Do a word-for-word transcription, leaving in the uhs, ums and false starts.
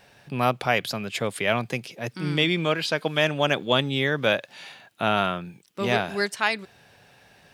Loud Pipes on the trophy. I don't think I, mm. maybe Motorcycle Men won it one year, but um, but yeah, we're, we're tied.